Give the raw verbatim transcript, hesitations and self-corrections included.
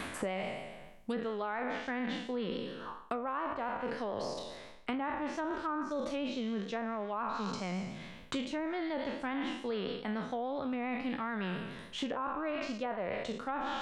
with a large French fleet, arrived at the coast, and after some consultation with General Washington, determined that the French fleet and the whole American army should operate together to crush